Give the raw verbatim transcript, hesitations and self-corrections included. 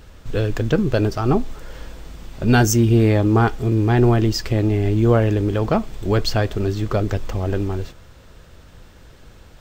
ቅድም በነፃ ነው እና እዚህ ማኑዋሊ ስካን ዩአርኤል የሚለው ጋር ዌብሳይቱን እዚሁ ጋር እንከተዋለን ማለት ነው